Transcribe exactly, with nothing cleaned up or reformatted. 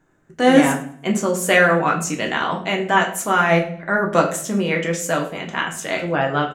This, yeah. Until Sarah wants you to know. And that's why her books to me are just so fantastic. Oh, I love